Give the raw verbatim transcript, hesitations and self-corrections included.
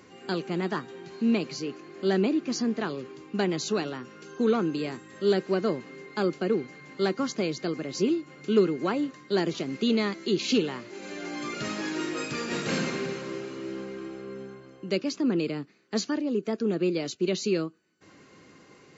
el Canadà, Mèxic, l'Amèrica Central, Veneçuela, Colòmbia, l'Equador, el Perú, la costa est del Brasil, l'Uruguai, l'Argentina i Xile. D'aquesta manera es fa realitat una vella aspiració